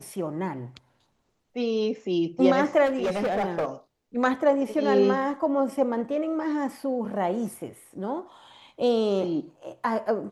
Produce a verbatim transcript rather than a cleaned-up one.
tradicional. Sí, sí, tienes, más tradicional. Tienes razón. Más tradicional, sí. Más como se mantienen más a sus raíces, ¿no? Eh, sí. a, a,